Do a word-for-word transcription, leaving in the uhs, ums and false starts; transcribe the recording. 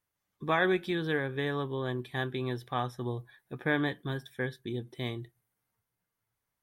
Barbecues are available and camping is possible; a permit must first be obtained.